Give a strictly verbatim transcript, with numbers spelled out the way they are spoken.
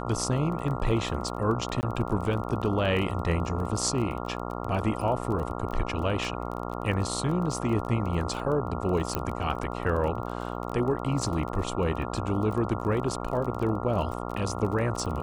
The same impatience urged him to prevent the delay and danger of a siege by the offer of a capitulation, and as soon as the Athenians heard the voice of the Gothic herald, they were easily persuaded to deliver the greatest part of their wealth as the ransom of